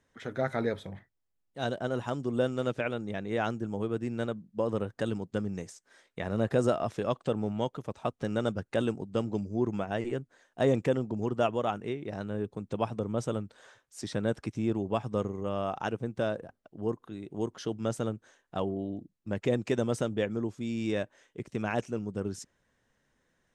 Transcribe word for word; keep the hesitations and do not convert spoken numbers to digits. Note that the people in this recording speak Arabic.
بشجعك عليها بصراحه. انا انا الحمد لله ان انا فعلا يعني ايه عندي الموهبه دي، ان انا بقدر اتكلم قدام الناس. يعني انا كذا في اكتر من موقف اتحط ان انا بتكلم قدام جمهور معين، ايا كان الجمهور ده عباره عن ايه. يعني انا كنت بحضر مثلا سيشنات كتير، وبحضر آه، عارف انت ورك ورك شوب مثلا، او مكان كده مثلا بيعملوا فيه اجتماعات للمدرسين